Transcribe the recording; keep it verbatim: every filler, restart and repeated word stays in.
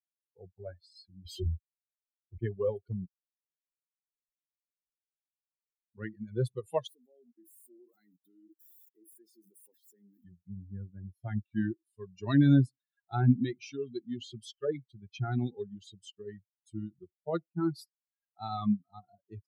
God bless. See you soon. Okay, welcome right into this. But first of all, before I do, if this is the first time that you've been here, then thank you for joining us. And make sure that you subscribe to the channel or you subscribe to the podcast. Um, if